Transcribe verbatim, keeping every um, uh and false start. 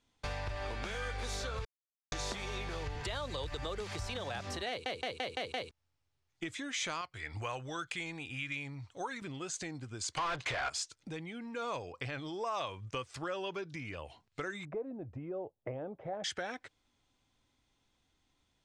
Download the Moto Casino app today. Hey, hey, hey, hey, hey. If you're shopping while working, eating, or even listening to this podcast, then you know and love the thrill of a deal. But are you getting the deal and cash back?